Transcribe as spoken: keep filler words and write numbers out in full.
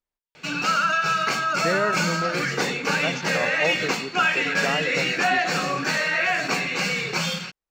There are numerous mentions of altars with the guys and